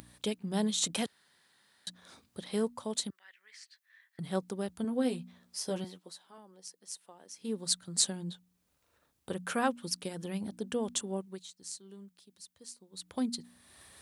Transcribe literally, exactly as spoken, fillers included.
Jack managed to catch it, but Hale caught him by the wrist and held the weapon away so that it was harmless as far as he was concerned. But a crowd was gathering at the door toward which the saloon keeper's pistol was pointed.